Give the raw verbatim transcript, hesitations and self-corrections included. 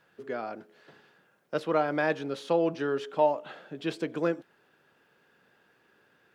of God. That's what I imagine the soldiers caught just a glimpse